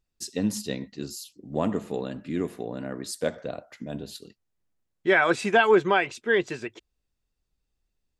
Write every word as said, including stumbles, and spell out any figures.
instinct is wonderful and beautiful, and I respect that tremendously. Yeah, well, see, that was my experience as a kid.